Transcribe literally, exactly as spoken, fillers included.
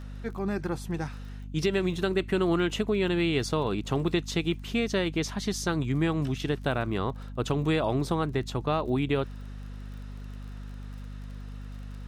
꺼내들었습니다. 이재명 민주당 대표는 오늘 최고위원회의에서 이 정부 대책이 피해자에게 사실상 유명무실했다라며 정부의 엉성한 대처가 오히려